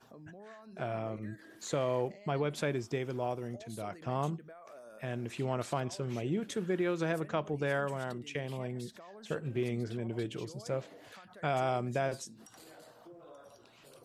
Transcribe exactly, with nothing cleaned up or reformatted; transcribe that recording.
Um, so my website is david lotherington dot com. And if you want to find some of my YouTube videos, I have a couple there where I'm channeling certain beings and individuals and stuff. Um, that's